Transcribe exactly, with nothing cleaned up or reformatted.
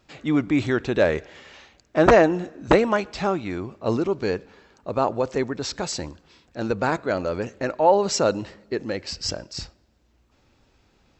you would be here today. And then they might tell you a little bit about what they were discussing and the background of it, and all of a sudden it makes sense.